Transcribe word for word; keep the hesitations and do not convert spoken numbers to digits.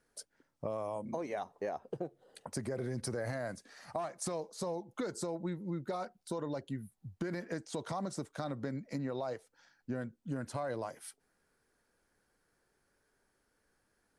Um, oh yeah, yeah. to get it into their hands. All right, so so good. So we've we've got sort of like you've been in it. So comics have kind of been in your life, your your entire life.